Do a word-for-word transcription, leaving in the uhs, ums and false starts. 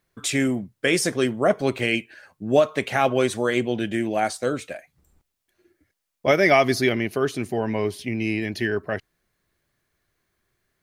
to basically replicate what the Cowboys were able to do last Thursday? Well, I think obviously, I mean, first and foremost, you need interior pressure.